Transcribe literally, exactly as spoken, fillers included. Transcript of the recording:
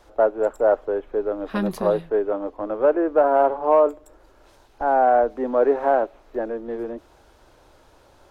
بعضی وقت افزایش پیدا میکنه، کاهش پیدا میکنه، ولی به هر حال بیماری هست. یعنی میبینید